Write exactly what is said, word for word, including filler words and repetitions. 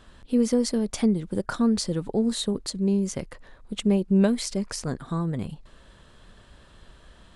He was also attended with a concert of all sorts of music, which made most excellent harmony.